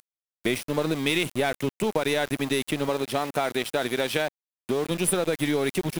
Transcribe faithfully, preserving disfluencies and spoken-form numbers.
beş numaralı Merih yer tuttu. Bariyer dibinde iki numaralı Can kardeşler viraja. dördüncü sırada giriyor. iki buçuk